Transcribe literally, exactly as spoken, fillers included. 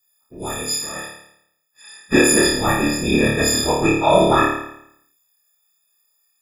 What is good? This is what is needed. This is what we all want.